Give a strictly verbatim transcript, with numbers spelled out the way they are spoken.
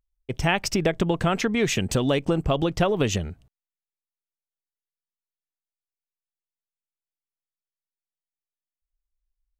A tax-deductible contribution to Lakeland Public Television.